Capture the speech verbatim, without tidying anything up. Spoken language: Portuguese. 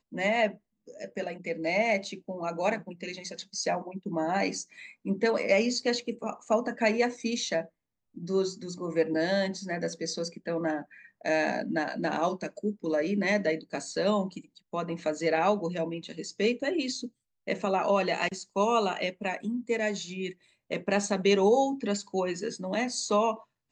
né, pela internet, com, agora com inteligência artificial muito mais. Então, é isso que acho que falta cair a ficha dos, dos governantes, né, das pessoas que estão na, na, na alta cúpula aí, né, da educação, que, que podem fazer algo realmente a respeito, é isso. É falar, olha, a escola é para interagir, é para saber outras coisas, não é só